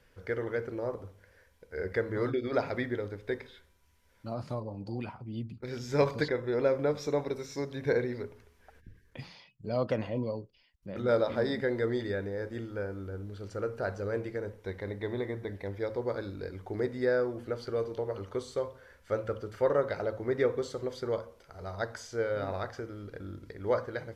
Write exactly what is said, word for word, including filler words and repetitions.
فاكره لغايه النهارده. آه، كان بيقول له اه. دولا حبيبي لو تفتكر. لا طبعا دول حبيبي. بالظبط، كان بيقولها بنفس نبره الصوت دي تقريبا. لا هو كان حلو قوي. لا لا لا، حقيقي ال... كان جميل يعني. هي دي ال- ال- المسلسلات بتاعت زمان دي كانت كانت جميلة جدا. كان فيها طابع ال- الكوميديا وفي نفس الوقت طابع القصة. فانت بتتفرج على كوميديا وقصة في نفس الوقت، على عكس على عكس ال ال الوقت اللي احنا